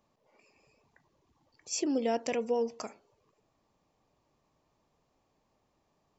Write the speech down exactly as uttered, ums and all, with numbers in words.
симулятор волка